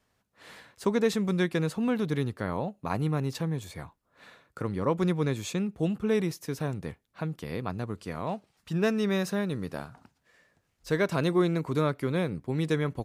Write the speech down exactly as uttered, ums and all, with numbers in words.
소개되신 분들께는 선물도 드리니까요. 많이 많이 참여해주세요. 그럼 여러분이 보내주신 봄 플레이리스트 사연들 함께 만나볼게요. 빛나님의 사연입니다. 제가 다니고 있는 고등학교는 봄이 되면